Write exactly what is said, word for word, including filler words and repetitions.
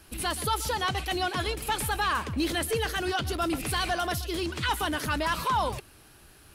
מבצע סוף שנה בקניון ערים כפר סבא. נכנסים לחנויות שבמבצע ולא משאירים אף הנחה מאחור.